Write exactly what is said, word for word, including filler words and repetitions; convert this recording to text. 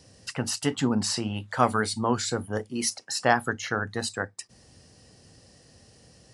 This constituency covers most of the East Staffordshire district.